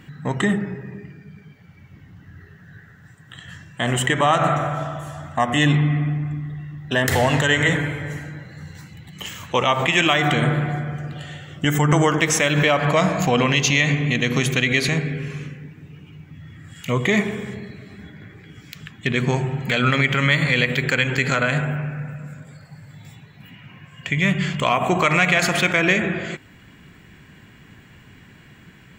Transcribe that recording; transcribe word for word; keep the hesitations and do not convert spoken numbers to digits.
Okay. And उसके बाद आप ये लैंप ऑन करेंगे और आपकी जो लाइट है ये फोटोवोल्टिक सेल पे आपका फॉल होनी चाहिए। ये देखो इस तरीके से, ओके। ये देखो गैल्वेनोमीटर में इलेक्ट्रिक करंट दिखा रहा है, ठीक है। तो आपको करना क्या है, सबसे पहले